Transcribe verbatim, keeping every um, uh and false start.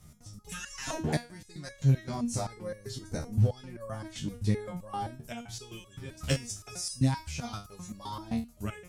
Everything that could have gone sideways with that one interaction with Daniel Bryan. Absolutely, yes. And it's a snapshot of my right.